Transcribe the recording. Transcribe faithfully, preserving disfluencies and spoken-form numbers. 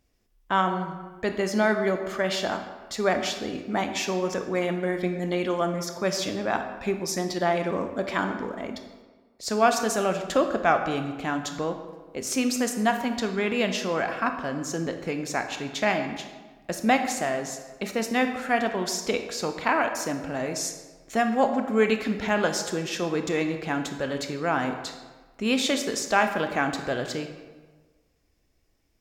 Um, but there's no real pressure to actually make sure that we're moving the needle on this question about people-centred aid or accountable aid. So whilst there's a lot of talk about being accountable, it seems there's nothing to really ensure it happens and that things actually change. As Meg says, if there's no credible sticks or carrots in place, then what would really compel us to ensure we're doing accountability right? The issues that stifle accountability